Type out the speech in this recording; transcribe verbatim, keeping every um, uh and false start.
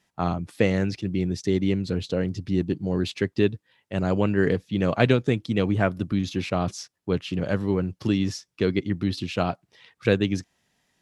um, fans can be in the stadiums are starting to be a bit more restricted. And I wonder if, you know, I don't think, you know, we have the booster shots, which, you know, everyone please go get your booster shot, which I think is